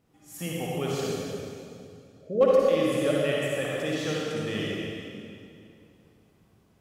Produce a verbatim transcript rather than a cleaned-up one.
Simple question. What is your expectation today?